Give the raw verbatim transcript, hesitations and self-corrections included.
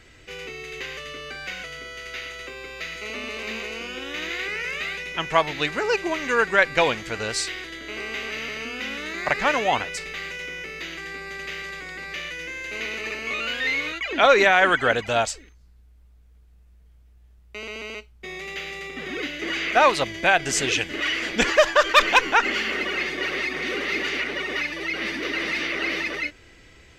I'm probably really going to regret going for this, but I kind of want it. Oh yeah, I regretted that. That was a bad decision.